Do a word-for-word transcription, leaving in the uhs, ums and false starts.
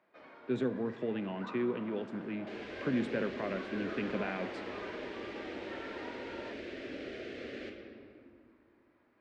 Those are worth holding on to, and you ultimately produce better products when you think about